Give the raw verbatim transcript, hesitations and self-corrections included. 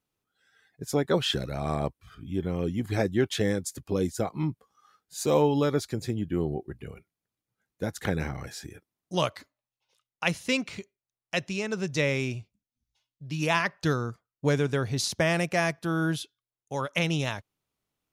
It's like, oh, shut up. You know, you've had your chance to play something, so let us continue doing what we're doing. That's kind of how I see it. Look, I think at the end of the day, the actor, whether they're Hispanic actors or any actor,